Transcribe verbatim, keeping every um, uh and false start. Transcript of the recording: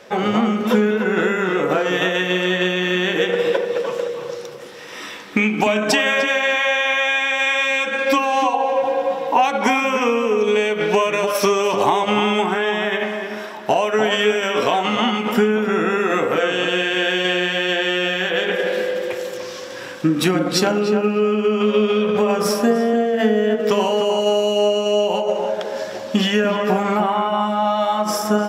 बचे तो अगले बरस हम हैं और ये गम फिर है जो चल बसे तो ये अपना